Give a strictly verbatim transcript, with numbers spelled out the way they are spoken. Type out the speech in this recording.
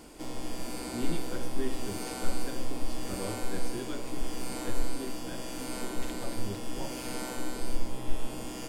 Wenig östlich des Stadtzentrums verläuft der Silver Tube westlich seines Fußes über Moorforst.